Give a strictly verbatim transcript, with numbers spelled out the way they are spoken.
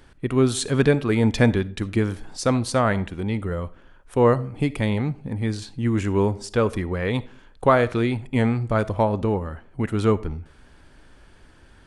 It was evidently intended to give some sign to the Negro, for he came, in his usual stealthy way, quietly in by the hall door, which was open.